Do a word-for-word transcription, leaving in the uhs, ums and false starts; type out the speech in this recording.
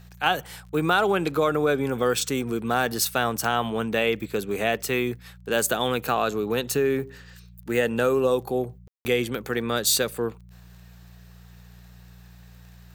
I we might have went to Gardner-Webb University. We might have just found time one day because we had to, but that's the only college we went to. We had no local engagement pretty much except for